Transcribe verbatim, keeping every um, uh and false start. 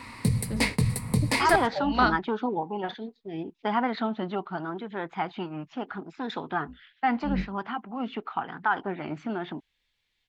他为了生存嘛，就是说我为了生存，所以他为了生存就可能就是采取一切可能性手段，但这个时候他不会去考量到一个人性的什么